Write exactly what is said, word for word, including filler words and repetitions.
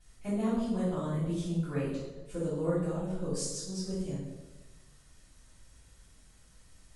And now he went on and became great, for the Lord God of hosts was with him.